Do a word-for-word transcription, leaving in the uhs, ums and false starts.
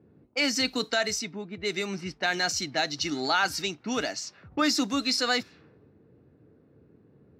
Executar esse bug devemos estar na cidade de Las Venturas, pois o bug só vai